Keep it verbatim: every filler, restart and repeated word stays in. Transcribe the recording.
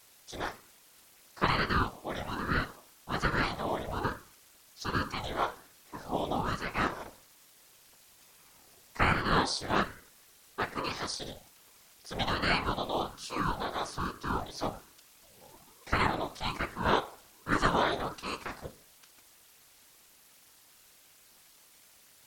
違う。彼らの織物は災いの織物。その手には不法の技がある。彼らの足は悪に走り、罪のない者の血を流そうと急ぐ。彼らの計画は災いの計画。